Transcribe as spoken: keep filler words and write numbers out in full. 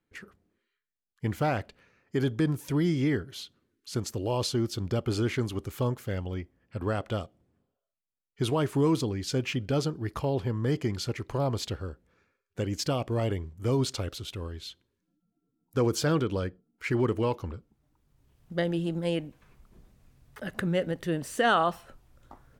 In fact, it had been three years since the lawsuits and depositions with the Funk family had wrapped up. His wife Rosalie said she doesn't recall him making such a promise to her, that he'd stop writing those types of stories, though it sounded like she would have welcomed it. Maybe he made a commitment to himself